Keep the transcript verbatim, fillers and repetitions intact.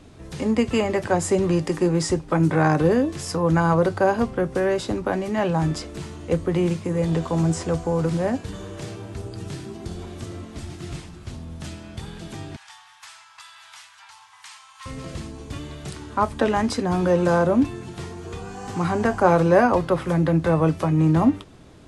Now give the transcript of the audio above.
இன்றைக்கு என் கசின் வீட்டுக்கு விசிட் பண்ணுறாரு. ஸோ நான் அவருக்காக ப்ரிப்பரேஷன் பண்ணின லஞ்ச் எப்படி இருக்குதுன்னு கமெண்ட்ஸில் போடுங்க. ஆஃப்டர் லஞ்ச் நாங்கள் எல்லோரும் மஹந்தா காரில் அவுட் ஆஃப் லண்டன் ட்ராவல் பண்ணினோம்.